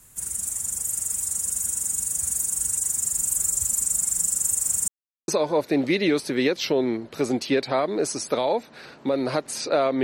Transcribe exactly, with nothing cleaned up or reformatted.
Auch auf den Videos, die wir jetzt schon präsentiert haben, ist es drauf. Man hat äh,